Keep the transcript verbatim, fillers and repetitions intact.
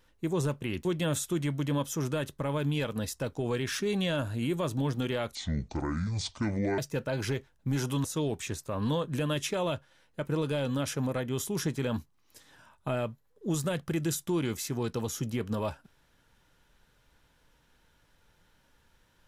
его запретить. Сегодня в студии будем обсуждать правомерность такого решения и возможную реакцию украинской власти, а также международного сообщества. Но для начала я предлагаю нашим радиослушателям э, узнать предысторию всего этого судебного.